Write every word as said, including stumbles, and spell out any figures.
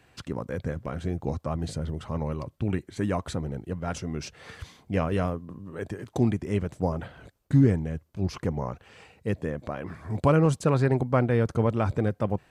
skivat eteenpäin siinä kohtaa, missä esimerkiksi Hanoilla tuli se jaksaminen ja väsymys, ja, ja et, et kundit eivät vaan kyenneet puskemaan eteenpäin. Paljon on sitten sellaisia niin kuin bändejä, jotka ovat lähteneet tavoittamaan